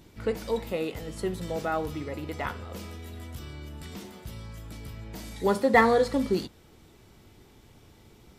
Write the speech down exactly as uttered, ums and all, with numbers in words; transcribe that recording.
Click OK and The Sims Mobile will be ready to download. Once the download is complete,